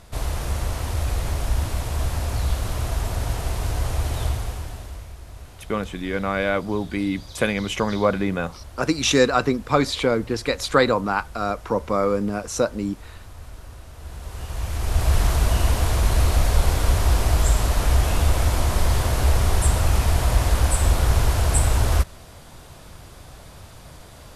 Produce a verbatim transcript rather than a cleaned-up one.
To be honest with you, and I uh, will be sending him a strongly worded email. I think you should. I think post-show, just get straight on that, uh, Propo, and uh, certainly...